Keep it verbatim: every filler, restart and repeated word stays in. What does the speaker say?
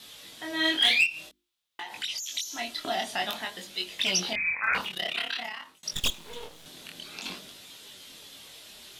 And then I my twist. I don't have this big thing here, but like that.